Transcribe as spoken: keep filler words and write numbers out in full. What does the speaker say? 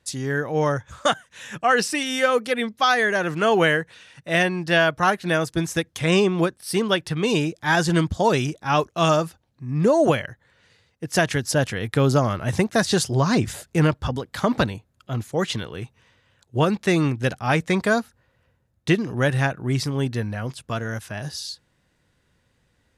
year, or our C E O getting fired out of nowhere, and uh, product announcements that came what seemed like to me as an employee out of nowhere, et cetera, et cetera. It goes on. I think that's just life in a public company, unfortunately. One thing that I think of, didn't Red Hat recently denounce ButterFS?